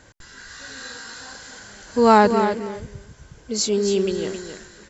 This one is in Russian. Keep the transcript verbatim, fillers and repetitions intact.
ладно извини меня